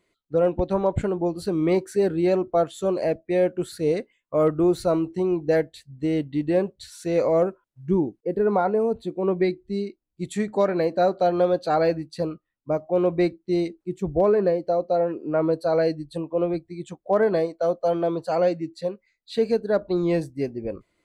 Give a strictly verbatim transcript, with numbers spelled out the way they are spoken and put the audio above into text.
ধরেন প্রথম অপশনে বলতেছে makes A real person appear to say or do something that they didn't say or do. এটার মানে হচ্ছে কোনো ব্যক্তি কিছুই করে নাই তাও তার নামে চালাই দিচ্ছেন, বা কোনো ব্যক্তি কিছু বলে নাই তাও তার নামে চালাই দিচ্ছেন, কোনো ব্যক্তি কিছু করে নাই তাও তার নামে চালাই দিচ্ছেন, সেক্ষেত্রে আপনি ইয়েস দিয়ে দিবেন।